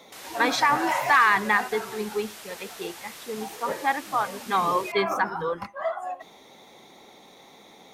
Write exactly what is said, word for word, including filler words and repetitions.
Mae'n siawns da nad ydw i'n gweithio, felly gallwn ni stopio ar y ffordd nôl dydd Sadwrn.